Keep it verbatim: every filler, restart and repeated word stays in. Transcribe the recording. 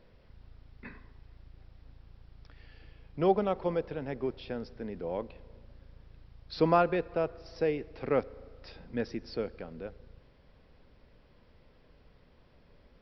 Någon har kommit till den här gudstjänsten idag som arbetat sig trött med sitt sökande.